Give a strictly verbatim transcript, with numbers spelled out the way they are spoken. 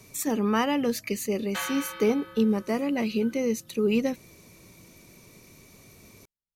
desarmar a los que se resisten y matar a la gente destruida.